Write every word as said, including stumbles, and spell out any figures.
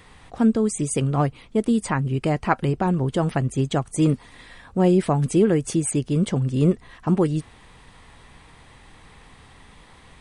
昆都士城內一啲殘餘嘅塔利班武裝分子作戰，為防止類似事件重演，坎貝爾